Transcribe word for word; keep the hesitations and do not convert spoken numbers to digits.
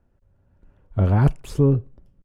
Ratzel